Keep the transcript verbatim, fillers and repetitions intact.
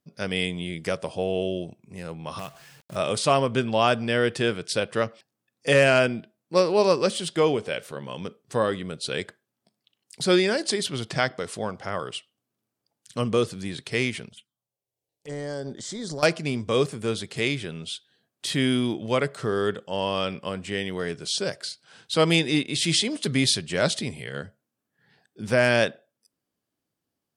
I mean, you got the whole, you know, Mah- uh, Osama bin Laden narrative, et cetera. And well, well, let's just go with that for a moment, for argument's sake. So the United States was attacked by foreign powers on both of these occasions. And she's likening both of those occasions to what occurred on, on January the sixth. So, I mean, it, she seems to be suggesting here that